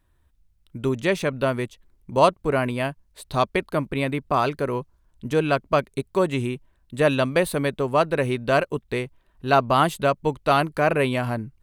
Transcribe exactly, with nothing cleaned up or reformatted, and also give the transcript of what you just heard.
ਦੂਜੇ ਸ਼ਬਦਾਂ ਵਿੱਚ, ਬਹੁਤ ਪੁਰਾਣੀਆਂ, ਸਥਾਪਿਤ ਕੰਪਨੀਆਂ ਦੀ ਭਾਲ ਕਰੋ ਜੋ ਲਗਭਗ ਇੱਕੋ ਜਿਹੀ ਜਾਂ ਲੰਬੇ ਸਮੇਂ ਤੋਂ ਵੱਧ ਰਹੀ ਦਰ ਉੱਤੇ ਲਾਭਾਂਸ਼ ਦਾ ਭੁਗਤਾਨ ਕਰ ਰਹੀਆਂ ਹਨ।